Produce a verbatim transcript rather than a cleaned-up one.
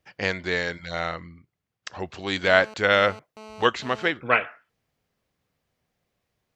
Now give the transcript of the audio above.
and then um, hopefully that uh, works in my favor. Right.